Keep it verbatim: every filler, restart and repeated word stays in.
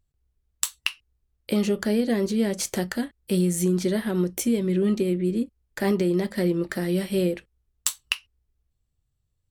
Enjoka y'erangi ya kitaka eyezingira aha muti emirundi ebiri kandi eine akarimi kaayo aheeru.